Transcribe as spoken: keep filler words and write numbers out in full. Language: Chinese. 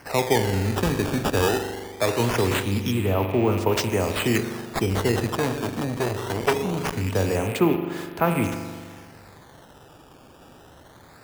超过民众的需求。高中首席医疗顾问佛奇表示，眼线是政府应对猴痘疫情的梁柱，他与